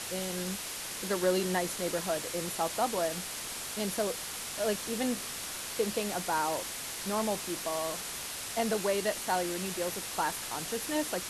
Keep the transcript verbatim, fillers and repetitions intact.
in like a really nice neighborhood in South Dublin. And so, like, even thinking about normal people and the way that Sally Rooney deals with class consciousness, like,